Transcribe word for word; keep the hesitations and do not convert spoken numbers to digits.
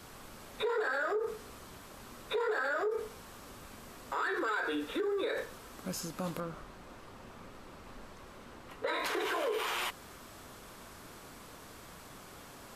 Hello? Hello? I'm Robbie Junior Presses bumper. That's